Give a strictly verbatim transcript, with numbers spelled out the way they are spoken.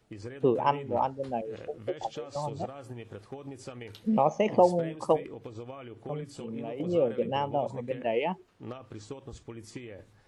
thử ăn đồ ăn bên này cũng rất là ngon đấy. Nó sẽ không không không chỉ lấy nhiều ở Việt Nam đâu, ở bên đấy á